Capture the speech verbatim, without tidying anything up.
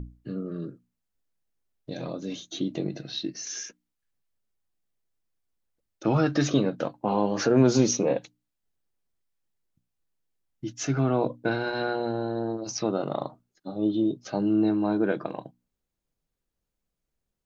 うん。いやー、ぜひ聞いてみてほしいです。どうやって好きになった？ああー、それむずいっすね。いつ頃、えー、そうだな。さん、さんねんまえぐらいかな。